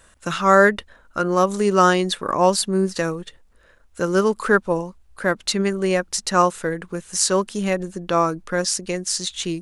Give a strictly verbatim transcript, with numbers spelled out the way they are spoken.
The hard, unlovely lines were all smoothed out. The little cripple crept timidly up to Telford, with the sulky head of the dog pressed against his cheek.